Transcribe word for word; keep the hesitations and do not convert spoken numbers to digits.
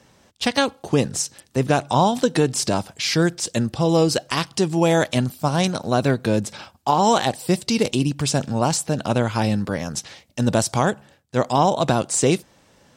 Check out Quince. They've got all the good stuff, shirts and polos, activewear, and fine leather goods, all at fifty to eighty percent less than other high-end brands. And the best part? They're all about safe,